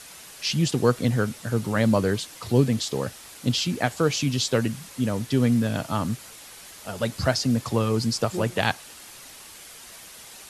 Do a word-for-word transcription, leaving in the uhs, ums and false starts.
she used to work in her, her grandmother's clothing store. And she, at first she just started, you know, doing the, um, uh, like pressing the clothes and stuff like that.